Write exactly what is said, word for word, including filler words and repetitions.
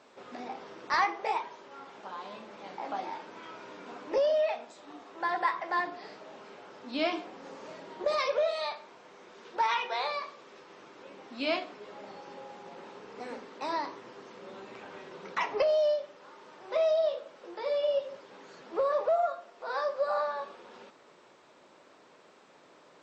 Apple. Pineapple. Big. Bye bye bye. Yeah. Baby. Baby. Yeah. Uh. Big. Big. Big. Boo boo. Boo boo.